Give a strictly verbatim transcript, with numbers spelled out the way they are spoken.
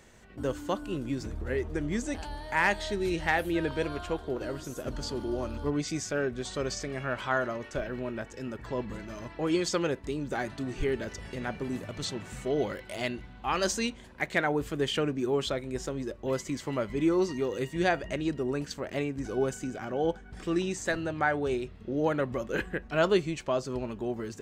the fucking music, right? The music actually had me in a bit of a chokehold ever since episode one, where we see Sarah just sort of singing her heart out to everyone that's in the club right now, or even some of the themes that I do hear that's in, I believe, episode four. And honestly, I cannot wait for the show to be over so I can get some of these O S Ts for my videos. Yo, if you have any of the links for any of these O S Ts at all, please send them my way, Warner brother. Another huge positive I want to go over is the